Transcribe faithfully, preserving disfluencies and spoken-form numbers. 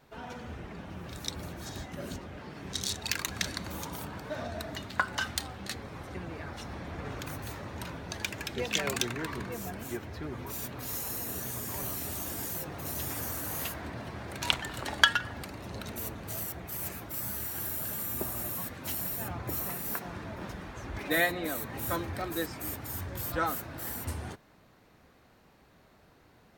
This guy over here would give two. Daniel, come, come this, John.